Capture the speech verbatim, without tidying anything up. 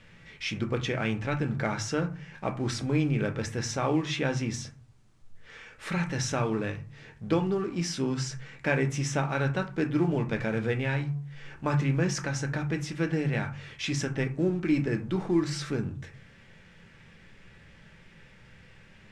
Și după ce a intrat în casă, a pus mâinile peste Saul și a zis: Frate Saule, Domnul Iisus, care ți s-a arătat pe drumul pe care veneai, m-a trimis ca să capeți vederea și să te umpli de Duhul Sfânt.